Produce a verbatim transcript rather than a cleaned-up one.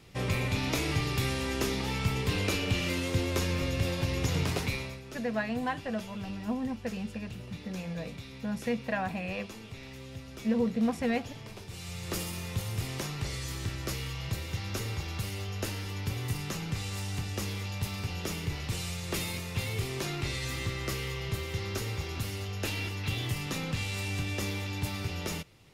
Que te paguen mal, pero por lo menos una experiencia que tú estás teniendo ahí. Entonces trabajé los últimos semestres.